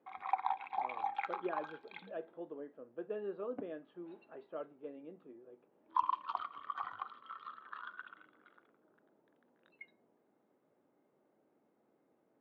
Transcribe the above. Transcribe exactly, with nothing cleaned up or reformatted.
Um, but yeah, I just I pulled away from them. But then there's other bands who I started getting into, like.